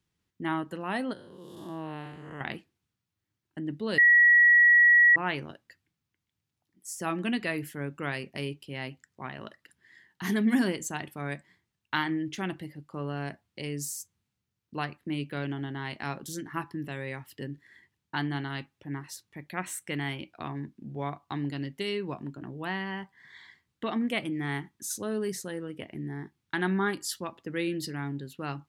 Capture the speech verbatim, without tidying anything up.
Now the lilac, right, and the blue, lilac. So I'm going to go for a grey, aka lilac. And I'm really excited for it. And trying to pick a colour is like me going on a night out. It doesn't happen very often. And then I procrastinate on what I'm going to do, what I'm going to wear. But I'm getting there, slowly, slowly getting there. And I might swap the rooms around as well.